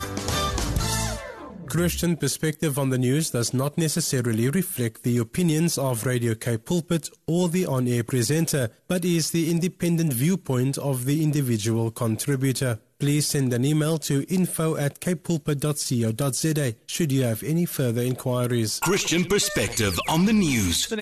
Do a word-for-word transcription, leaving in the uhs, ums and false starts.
Christian perspective on the news does not necessarily reflect the opinions of Radio K Pulpit or the on-air presenter, but is the independent viewpoint of the individual contributor. Please send an email to info at k pulpit dot co dot za should you have any further inquiries. Christian perspective on the news.